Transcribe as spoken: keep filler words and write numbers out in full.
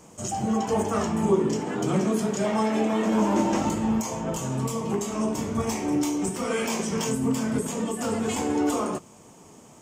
Não importa tudo, nós não sabemos nenhum. Porque não tem bem, história de Jesus, porque somos as mesmas.